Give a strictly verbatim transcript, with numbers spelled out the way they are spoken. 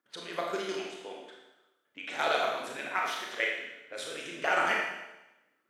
zum Evakuierungspunkt. Die Kerle haben uns in den Arsch getreten. Das würde ich Ihnen gerne heim.